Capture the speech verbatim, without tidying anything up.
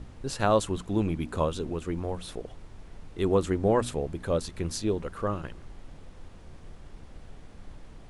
This house was gloomy because it was remorseful. It was remorseful because it concealed a crime.